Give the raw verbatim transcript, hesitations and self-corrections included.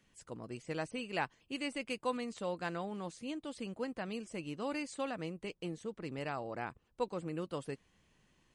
como dice la sigla, y desde que comenzó ganó unos ciento cincuenta mil seguidores solamente en su primera hora. Pocos minutos de